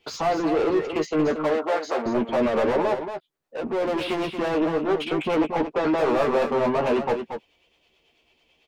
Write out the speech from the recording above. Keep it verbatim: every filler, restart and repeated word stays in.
Sadece elit kesimde kalacaksa bu uçan arabalar, e, böyle bir şeye ihtiyacımız yok çünkü helikopterler var, zaten onlar helikopter